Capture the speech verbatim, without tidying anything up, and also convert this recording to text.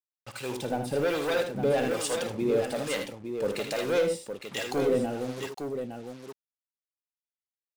los que les gusta Cancerbero igual vean los otros vídeos también, porque tal vez descubren algún, descubren algún grupo